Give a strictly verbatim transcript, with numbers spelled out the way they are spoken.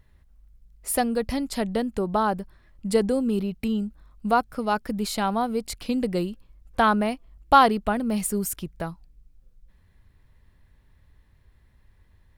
ਸੰਗਠਨ ਛੱਡਣ ਤੋਂ ਬਾਅਦ ਜਦੋਂ ਮੇਰੀ ਟੀਮ ਵੱਖ ਵੱਖ ਦਿਸ਼ਾਵਾਂ ਵਿੱਚ ਖਿੰਡ ਗਈ ਤਾਂ ਮੈਂ ਭਾਰੀਪਣ ਮਹਿਸੂਸ ਕੀਤਾ